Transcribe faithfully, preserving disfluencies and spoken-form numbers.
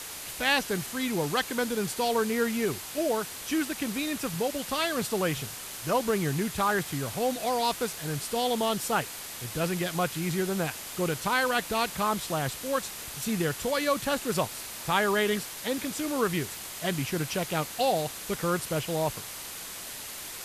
Fast and free to a recommended installer near you, or choose the convenience of mobile tire installation. They'll bring your new tires to your home or office and install them on site. It doesn't get much easier than that. Go to Tire Rack dot com slash sports to see their Toyo test results, tire ratings, and consumer reviews. And be sure to check out all the current special offers.